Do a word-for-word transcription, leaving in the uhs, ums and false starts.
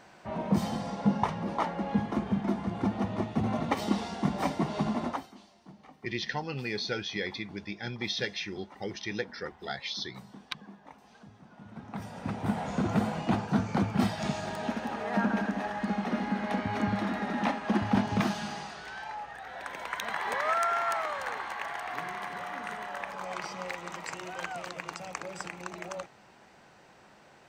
It is commonly associated with the ambisexual post-electroflash scene.